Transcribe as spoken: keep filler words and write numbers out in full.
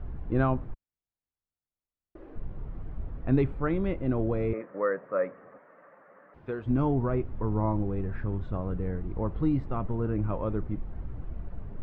you know, and they frame it in a way where it's like, there's no right or wrong way to show solidarity, or please stop belittling how other people